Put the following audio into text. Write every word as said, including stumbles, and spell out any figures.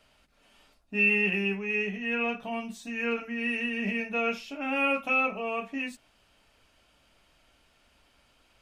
He will conceal me in the shelter of his